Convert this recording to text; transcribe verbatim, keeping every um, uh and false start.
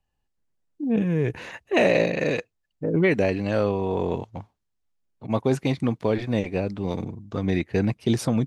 É, é, é verdade, né? O- uma coisa que a gente não pode negar do, do americano é que eles são muito